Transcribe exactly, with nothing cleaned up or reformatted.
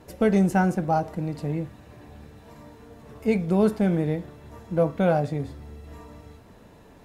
Expert इंसान से बात करनी चाहिए। एक दोस्त है मेरे, डॉक्टर आशीष।